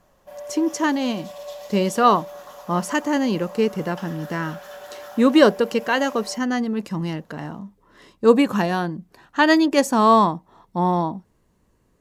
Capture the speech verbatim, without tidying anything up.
칭찬에 대해서 어, 사탄은 이렇게 대답합니다. 욥이 어떻게 까닭없이 하나님을 경외할까요? 욥이 과연 하나님께서 어,